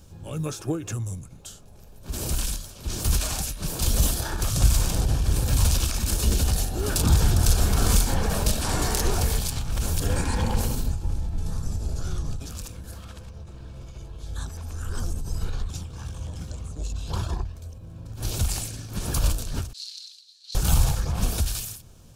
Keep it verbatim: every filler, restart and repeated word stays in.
I must wait a moment.